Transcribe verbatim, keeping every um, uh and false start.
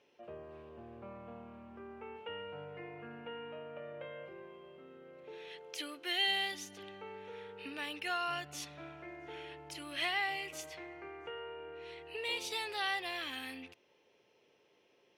Du bist mein Gott, du hältst mich in deiner Hand.